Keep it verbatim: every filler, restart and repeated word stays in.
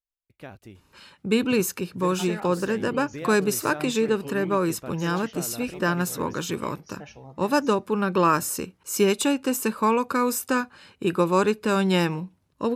biblijskih Božjih odredaba koje bi svaki Židov trebao ispunjavati svih dana svoga života. Ova dopuna glasi: sjećajte se holokausta i govorite o njemu. Ovu